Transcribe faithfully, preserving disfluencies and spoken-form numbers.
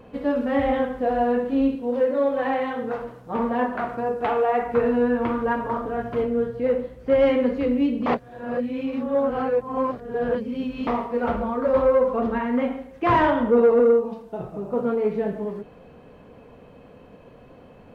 Verte qui courait dans l'herbe, on l'attrape par la queue, on la montre à ses monsieur, ses monsieur lui dit il vaudra le compte, dit on fait là dans l'eau comme un escargot. Quand on est jeune pour